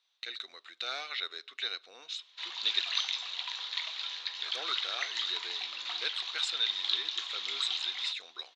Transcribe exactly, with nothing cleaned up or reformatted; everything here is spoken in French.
Quelques mois plus tard, j'avais toutes les réponses, toutes négatives. Mais dans le tas, il y avait une lettre personnalisée des fameuses éditions blanches.